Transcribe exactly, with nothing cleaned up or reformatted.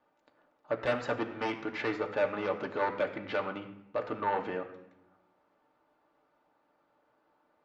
Attempts have been made to trace the family of the girl back in Germany, but to no avail.